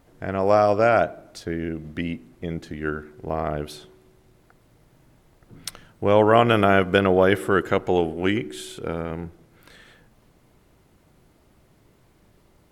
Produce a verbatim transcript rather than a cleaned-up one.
and allow that to beat into your lives. Well, Ron and I have been away for a couple of weeks. Um,